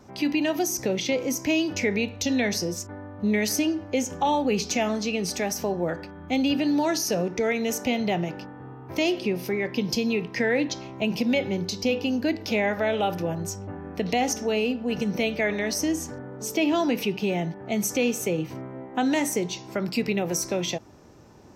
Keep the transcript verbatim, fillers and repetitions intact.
C U P E Nova Scotia is paying tribute to nurses. Nursing is always challenging and stressful work, and even more so during this pandemic. Thank you for your continued courage and commitment to taking good care of our loved ones. The best way we can thank our nurses? Stay home if you can, and stay safe. A message from C U P E Nova Scotia.